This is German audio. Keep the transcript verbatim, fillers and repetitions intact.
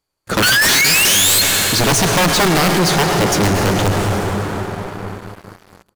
sodass die Funktion nahtlos fortplatzieren könnte.